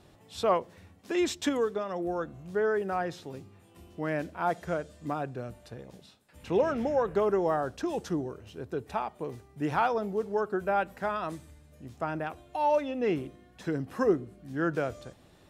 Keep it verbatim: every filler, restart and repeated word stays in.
So these two are going to work very nicely when I cut my dovetails. To learn more, go to our tool tours at the top of the highland woodworker dot com. You can find out all you need to improve your dovetail.